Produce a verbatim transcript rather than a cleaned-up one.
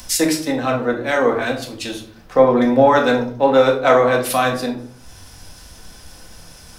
sixteen hundred arrowheads, which is probably more than all the arrowhead finds in